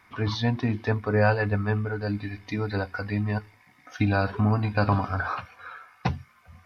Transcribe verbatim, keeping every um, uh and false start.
Presidente in tempo reale ed è membro del direttivo dell'Accademia Filarmonica Romana.